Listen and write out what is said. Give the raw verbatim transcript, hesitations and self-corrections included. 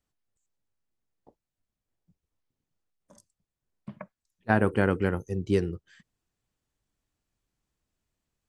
Claro, claro, claro, entiendo.